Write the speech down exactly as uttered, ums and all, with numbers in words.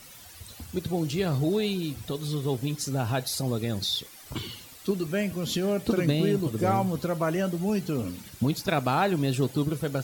Muito bom dia, Rui, e todos os ouvintes da Rádio São Lourenço. Tudo bem com o senhor? Tudo tranquilo, bem, calmo, bem. Trabalhando muito? Muito trabalho, o mês de outubro foi